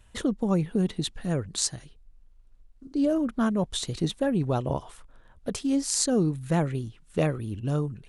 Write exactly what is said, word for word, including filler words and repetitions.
The little boy heard his parents say, "The old man opposite is very well off, but he is so very, very lonely."